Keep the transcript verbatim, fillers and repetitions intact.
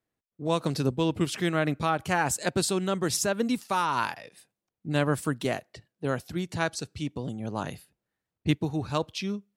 Welcome to the Bulletproof Screenwriting Podcast, episode number seventy-five. Never forget, there are three types of people in your life. People who helped you,